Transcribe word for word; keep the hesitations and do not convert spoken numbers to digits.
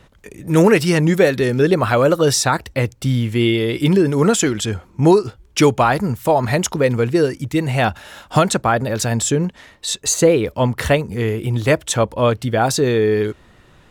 Nogle af de her nyvalgte medlemmer har jo allerede sagt, at de vil indlede en undersøgelse mod Joe Biden, for om han skulle være involveret i den her Hunter Biden, altså hans søns sag omkring øh, en laptop og diverse øh,